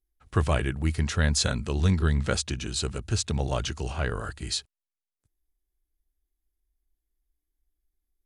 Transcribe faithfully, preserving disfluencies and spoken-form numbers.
provided we can transcend the lingering vestiges of epistemological hierarchies.